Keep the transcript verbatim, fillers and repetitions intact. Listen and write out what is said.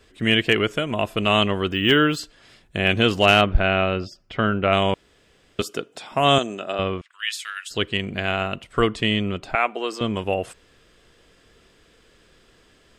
communicate with him off and on over the years, and his lab has turned out just a ton of research looking at protein metabolism of all